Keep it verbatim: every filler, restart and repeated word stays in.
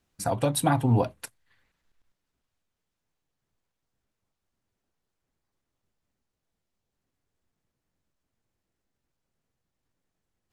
او بتقعد تسمعها طول الوقت.